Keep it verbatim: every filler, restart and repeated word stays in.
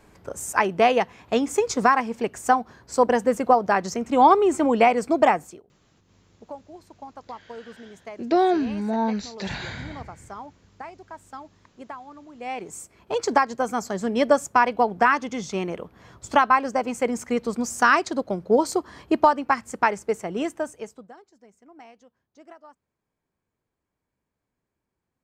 A ideia é incentivar a reflexão sobre as desigualdades entre homens e mulheres no Brasil. O concurso conta com o apoio dos Ministérios da Ciência, Tecnologia e Inovação, da Educação e da ONU Mulheres, entidade das Nações Unidas para a Igualdade de Gênero. Os trabalhos devem ser inscritos no site do concurso e podem participar especialistas, estudantes do ensino médio, de graduação.